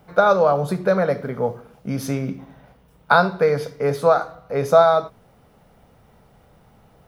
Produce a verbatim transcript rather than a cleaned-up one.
conectado a un sistema eléctrico. Y si antes eso, esa